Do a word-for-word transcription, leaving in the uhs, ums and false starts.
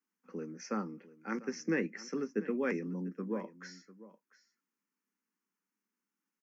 in the sand, and the snake slithered away among the rocks.